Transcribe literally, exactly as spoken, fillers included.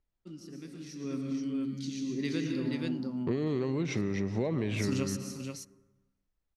C'est la meuf qui joue, euh, qui joue Eleven dans... Eleven dans... Mmh, oui, je, je vois, mais je... Stranger, Stranger...